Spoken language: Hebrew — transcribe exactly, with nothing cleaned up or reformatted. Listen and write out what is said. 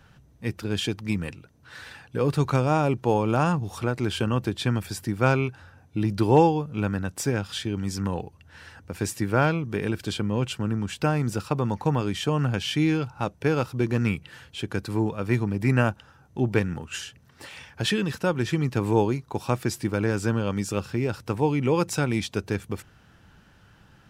את רשת ג'. לאות הוקרה על פועלה הוחלט לשנות את שם הפסטיבל לדרור למנצח שיר מזמור. בפסטיבל ב-אלף תשע מאות שמונים ושתיים זכה במקום הראשון השיר הפרח בגני, שכתבו אביהו מדינה ובן מוש. השיר נכתב לשימי תבורי, כוכב פסטיבלי הזמר המזרחי, אך תבורי לא רצה להשתתף בפסטיבל.